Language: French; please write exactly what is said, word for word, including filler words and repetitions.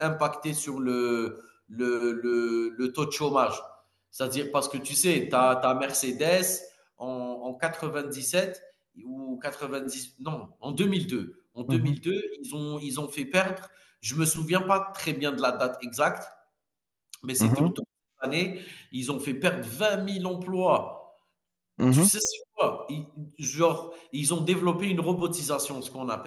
impacter sur le, le, le, le taux de chômage. C'est-à-dire, parce que tu sais, tu as Mercedes en, en quatre-vingt-dix-sept ou quatre-vingt-dix, non, en deux mille deux. En mmh. deux mille deux, ils ont, ils ont fait perdre, je me souviens pas très bien de la date exacte, mais c'était mmh. autour de cette année, ils ont fait perdre vingt mille emplois. Mmh. Tu sais c'est quoi? Ils, genre, ils ont développé une robotisation, ce qu'on appelle.